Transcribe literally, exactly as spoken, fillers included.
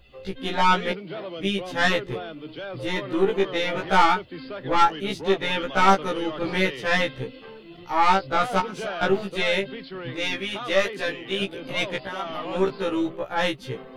किला में भी छैथ, जे दुर्ग देवता व इष्ट देवता के रूप में छैथ। आ दशारू जे देवी जय चंडी एकटा मूर्त रूप अछि।